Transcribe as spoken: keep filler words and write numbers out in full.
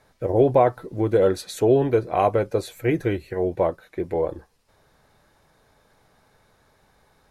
Roback wurde als Sohn des Arbeiters Friedrich Roback geboren.